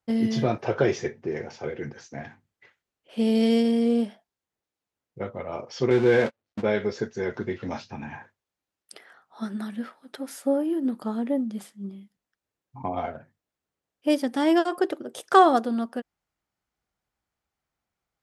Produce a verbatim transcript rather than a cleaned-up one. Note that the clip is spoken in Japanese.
え一番え、高い設定がされるんですね。へえ。だから、それでだいぶ節約できましたね。あ、なるほど、そういうのがあるんですね。はい。え、じゃ、大学ってこと期間はどのく